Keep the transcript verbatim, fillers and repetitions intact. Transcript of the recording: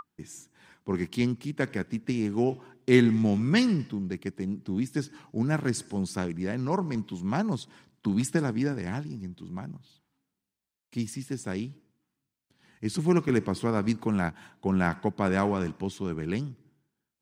Porque quién quita que a ti te llegó el momentum de que te, tuviste una responsabilidad enorme en tus manos. Tuviste la vida de alguien en tus manos. ¿Qué hiciste ahí? Eso fue lo que le pasó a David con la, con la copa de agua del pozo de Belén.